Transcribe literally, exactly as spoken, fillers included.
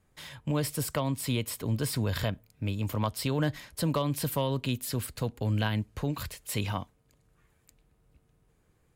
muss das Ganze jetzt untersuchen. Mehr Informationen zum ganzen Fall gibt es auf top online punkt c h.